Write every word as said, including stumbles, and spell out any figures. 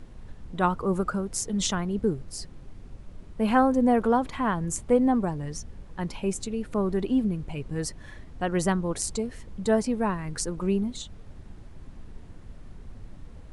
dark overcoats and shiny boots. They held in their gloved hands thin umbrellas and hastily folded evening papers that resembled stiff, dirty rags of greenish,